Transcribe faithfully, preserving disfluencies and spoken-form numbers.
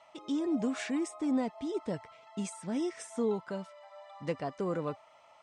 им душистый напиток из своих соков, до которого